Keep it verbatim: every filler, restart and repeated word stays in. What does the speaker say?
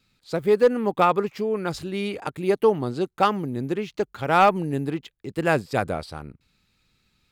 سفیدَن مُقابلہٕ چھُ نسلی اقلیتَو منٛز کم نیندرٕچ تہٕ خراب نیندرٕچ اطلاع زِیٛادٕ آسان۔